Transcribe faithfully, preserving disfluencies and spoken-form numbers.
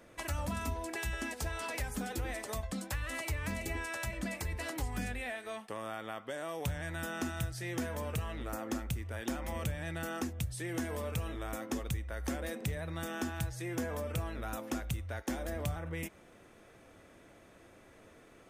Todas las veo buenas, si bebo ron, la blanquita y la morena. Si bebo ron, la gordita care tierna. Si bebo ron, la flaquita care Barbie.